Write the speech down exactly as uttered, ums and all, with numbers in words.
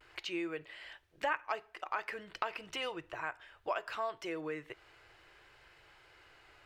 you, and that I I can I can deal with that. What I can't deal with